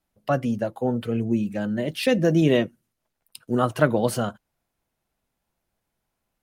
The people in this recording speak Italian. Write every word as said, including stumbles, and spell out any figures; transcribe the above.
patita contro il Wigan. E c'è da dire un'altra cosa,